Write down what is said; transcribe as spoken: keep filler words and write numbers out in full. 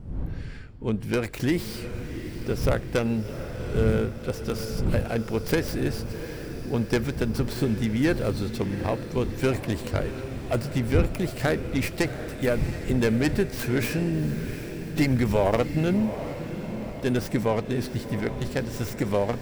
Und wirklich, das sagt dann, dass das ein Prozess ist und der wird dann substantiviert, also zum Hauptwort Wirklichkeit. Also die Wirklichkeit, die steckt ja in der Mitte zwischen dem Gewordenen, denn das Gewordene ist nicht die Wirklichkeit, es ist das Gewordene.